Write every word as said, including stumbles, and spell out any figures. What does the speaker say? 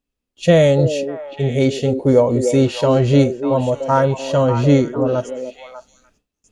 Change in Haitian Creole. You say changer. One more time, changer. You understand?